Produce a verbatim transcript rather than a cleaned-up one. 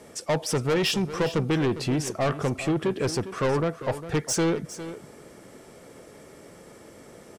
Observation probabilities are computed as a product of pixel